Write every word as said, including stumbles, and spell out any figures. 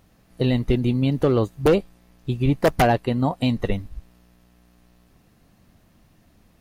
El entendimiento los ve y grita para que no entren.